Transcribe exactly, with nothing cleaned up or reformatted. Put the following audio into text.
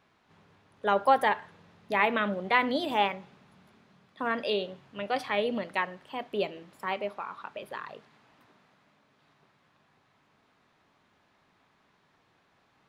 เราก็จะย้ายมาหมุนด้านนี้แทนเท่านั้นเองมันก็ใช้เหมือนกันแค่เปลี่ยนซ้ายไปขวาขวาไปซ้าย